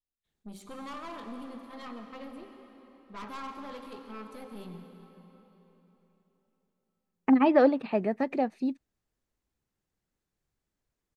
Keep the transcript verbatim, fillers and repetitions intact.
مش كل مرة نيجي نتخانق على الحاجة دي بعدها على طول الاقيكي كررتيها تاني. انا عايزه اقول لك حاجه، فاكره في